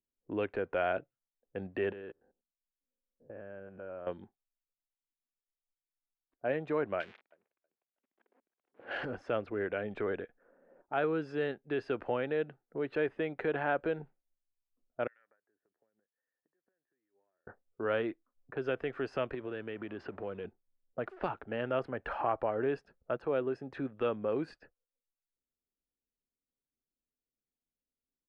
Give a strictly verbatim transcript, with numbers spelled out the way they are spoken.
looked at that and did it, and um, I enjoyed mine. That sounds weird. I enjoyed it. I wasn't disappointed, which I think could happen. I don't know about disappointment. It depends who you are, right? Because I think for some people they may be disappointed. Like, fuck, man, that was my top artist. That's who I listen to the most.